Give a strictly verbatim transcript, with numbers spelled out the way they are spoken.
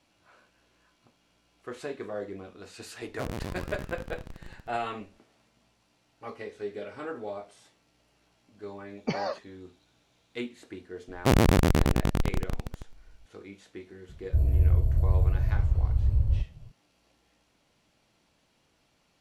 For sake of argument, let's just say don't. um, okay, so you got one hundred watts going into eight speakers now, and at eight ohms. So each speaker is getting, you know, twelve and a half watts each.